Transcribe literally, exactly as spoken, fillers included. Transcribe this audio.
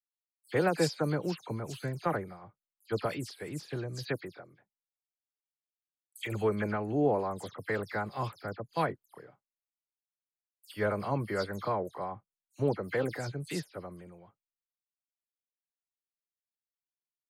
Pelätessämme uskomme usein tarinaa, jota itse itsellemme sepitämme. En voi mennä luolaan, koska pelkään ahtaita paikkoja. Kierrän ampiaisen kaukaa, muuten pelkään sen pistävän minua.